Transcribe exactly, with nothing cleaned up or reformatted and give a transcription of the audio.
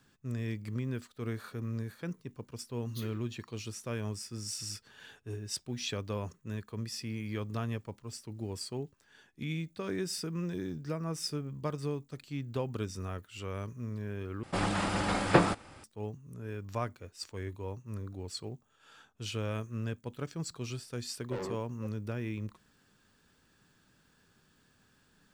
gminy, w których chętnie po prostu ludzie korzystają z, z, z pójścia do komisji i oddania po prostu głosu. I to jest dla nas bardzo taki dobry znak, że ludzie mają wagę swojego głosu, że potrafią skorzystać z tego, co daje im